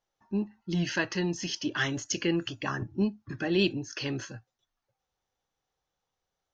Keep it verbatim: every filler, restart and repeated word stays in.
lieferten sich die einstigen Giganten Überlebenskämpfe.